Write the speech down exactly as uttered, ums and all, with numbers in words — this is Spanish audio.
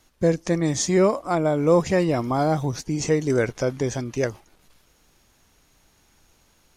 Perteneció a la logia llamada Justicia y Libertad de Santiago.